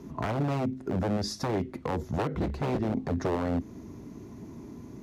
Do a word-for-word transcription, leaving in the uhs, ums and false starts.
I made the mistake of replicating a drawing